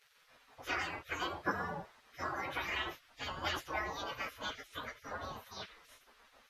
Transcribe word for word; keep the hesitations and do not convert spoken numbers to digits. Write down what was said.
For example, Google Drive and National Universal Singapore Museums.